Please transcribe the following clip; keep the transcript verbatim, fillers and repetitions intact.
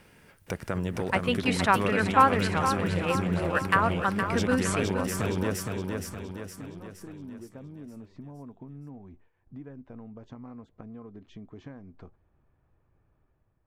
tak tam nebol... I think you stopped at your father's house one day when we were out on the Caboose. Le camminano, si muovono con noi, diventano un baciamano spagnolo del Cinquecento.